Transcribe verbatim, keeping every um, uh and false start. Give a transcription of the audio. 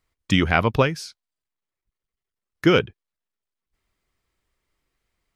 Do you have a place? Good.